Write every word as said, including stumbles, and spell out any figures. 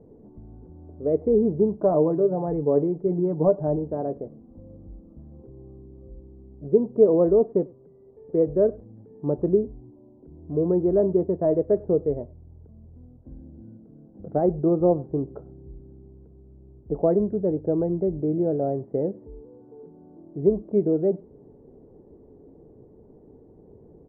वैसे ही जिंक का ओवरडोज हमारी बॉडी के लिए बहुत हानिकारक है। जिंक के ओवरडोज से पेट दर्द, मतली, मुंह में जलन जैसे साइड इफेक्ट्स होते हैं। Right dose of zinc. According to the recommended daily allowances, zinc की डोजेज